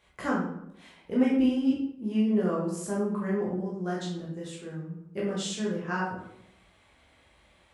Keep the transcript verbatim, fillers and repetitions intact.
Come, it may be you know some grim old legend of this room. It must surely have one.